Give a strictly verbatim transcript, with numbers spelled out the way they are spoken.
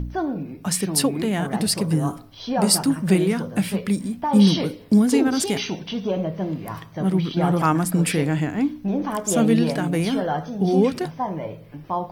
Og step to, det er, at du skal vide, hvis du vælger at forblive i nuet, uanset hvad der sker, når du, når du rammer sådan en trigger her, ikke, så vil der være otte